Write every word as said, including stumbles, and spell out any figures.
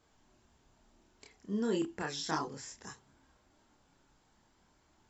ну и пожалуйста